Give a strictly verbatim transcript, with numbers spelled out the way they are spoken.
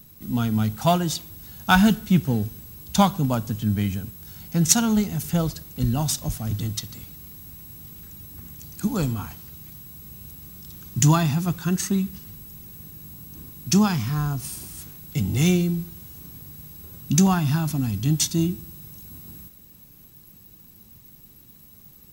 my, my college, I heard people talking about that invasion. And suddenly I felt a loss of identity. Who am I? Do I have a country? Do I have a name? Do I have an identity?